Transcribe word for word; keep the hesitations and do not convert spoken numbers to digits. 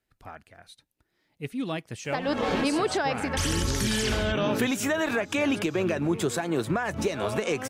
podcast. If you like the show, salud y mucho éxito. Felicidades, Raquel, y que vengan muchos años más llenos de éxito.